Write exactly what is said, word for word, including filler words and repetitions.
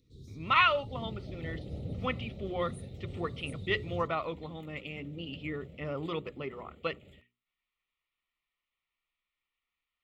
My Oklahoma Sooners, twenty-four to fourteen. A bit more about Oklahoma and me here a little bit later on. But